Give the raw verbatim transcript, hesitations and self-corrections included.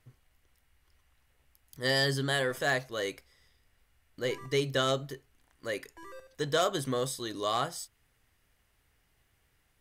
As a matter of fact, like, like they dubbed, like, the dub is mostly lost.